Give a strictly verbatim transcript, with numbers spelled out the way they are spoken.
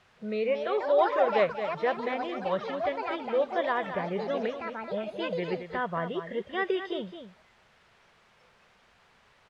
मेरे तो होश उड़ गए जब मैंने वॉशिंगटन की लोकल आर्ट गैलरियों में ऐसी विविधता वाली कृतियां देखी।